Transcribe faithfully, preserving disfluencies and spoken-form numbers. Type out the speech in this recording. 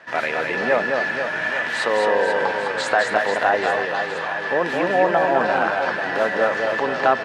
Pareho din yun. So, start na po tayo. Yung unang-una, punta